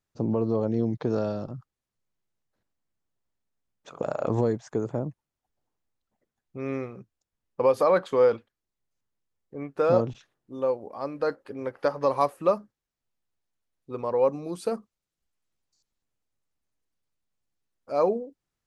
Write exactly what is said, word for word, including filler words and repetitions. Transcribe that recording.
برضه أغانيهم كده فايبس كده، فاهم؟ امم طب اسالك سؤال. انت قول. لو عندك انك تحضر حفله لمروان موسى او